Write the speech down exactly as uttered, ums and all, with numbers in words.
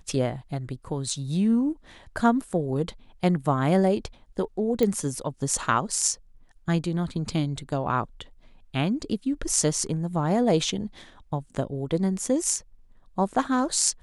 here, and because you come forward and violate the ordinances of this house, I do not intend to go out. And if you persist in the violation of the ordinances of the house,